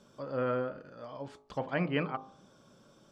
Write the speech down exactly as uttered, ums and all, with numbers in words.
äh, auf, drauf eingehen.